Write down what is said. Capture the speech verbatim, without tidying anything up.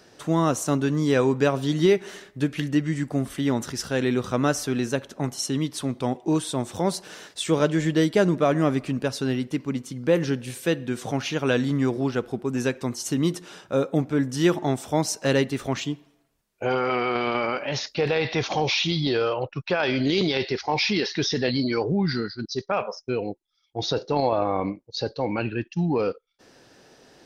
Toin, à Saint-Denis et à Aubervilliers. Depuis le début du conflit entre Israël et le Hamas, les actes antisémites sont en hausse en France. Sur Radio Judaïka, nous parlions avec une personnalité politique belge du fait de franchir la ligne rouge à propos des actes antisémites. Euh, on peut le dire, en France, elle a été franchie ? Euh, est-ce qu'elle a été franchie ? En tout cas, une ligne a été franchie. Est-ce que c'est la ligne rouge ? Je ne sais pas, parce qu'on on s'attend à, on s'attend malgré tout... Euh,